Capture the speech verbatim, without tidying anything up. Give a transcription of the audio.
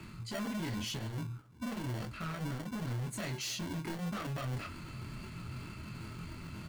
将眼神问我他能不能再吃一根棒棒糖。